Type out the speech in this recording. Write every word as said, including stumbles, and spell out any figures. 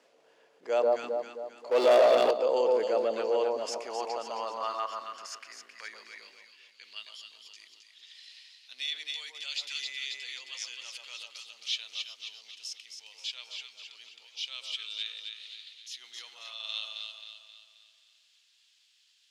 גם כל המודעות וגם הנרות מזכירות לנו על מה אנחנו מתעסקים ביום-יום, במה אנחנו עובדים. אני מפה הקדשתי את היום הזה דווקא לתחום שאנחנו מתעסקים בו עכשיו, או שמדברים פה עכשיו, של ציום יום ה...